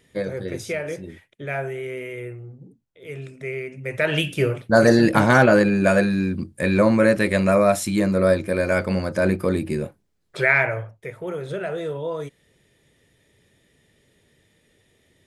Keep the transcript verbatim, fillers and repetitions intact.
estos El- el- sí, especiales, sí. la de mm, el de metal líquido, La del, ese. ajá, la del, la del el hombre este que andaba siguiéndolo a él, que él era como metálico líquido. Claro, te juro que yo la veo hoy.